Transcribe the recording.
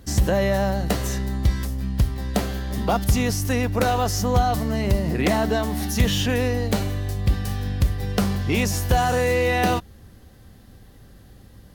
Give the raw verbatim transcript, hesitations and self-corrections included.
Стоят баптисты православные рядом в тиши, и старые